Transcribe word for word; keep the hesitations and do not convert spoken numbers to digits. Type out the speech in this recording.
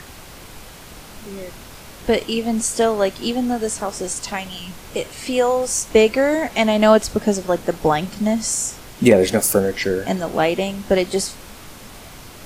Weird. But even still, like, even though this house is tiny, it feels bigger, and I know it's because of, like, the blankness. Yeah, there's no furniture. And the lighting, but it just...